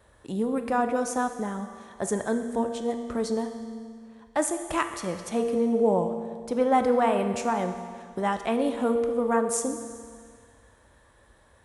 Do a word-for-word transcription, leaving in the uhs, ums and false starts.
You regard yourself now as an unfortunate prisoner, as a captive taken in war to be led away in triumph without any hope of a ransom?